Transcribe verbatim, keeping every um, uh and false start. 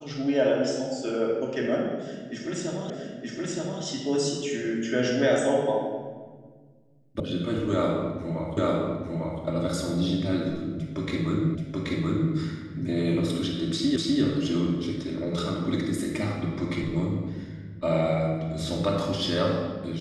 jouer à la licence, heu, Pokémon et je voulais savoir et je voulais savoir si toi aussi tu tu as joué à ça ou pas? Donc, j'ai pas joué à, pour, à, pour- à la version digitale du Pokémon, du Pokémon, mais lorsque j'étais petit, petit, euh, j'ai- j'étais en train de collecter ces cartes de Pokémon. Euh, elles sont pas trop chères.